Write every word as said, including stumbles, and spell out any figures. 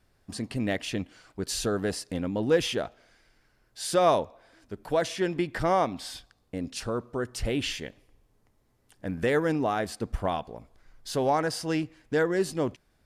in connection with service in a militia. So the question becomes interpretation. And therein lies the problem. So honestly, there is no